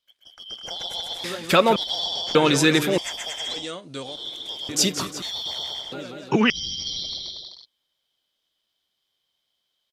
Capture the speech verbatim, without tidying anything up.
Fernand dans les éléphants. Titre. Oui.